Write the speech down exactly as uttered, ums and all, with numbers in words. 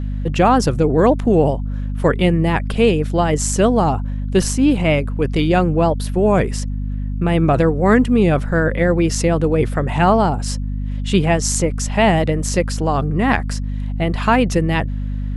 the jaws of the whirlpool, for in that cave lies Scylla, the sea hag with the young whelp's voice. My mother warned me of her ere we sailed away from Hellas. She has six head and six long necks, and hides in that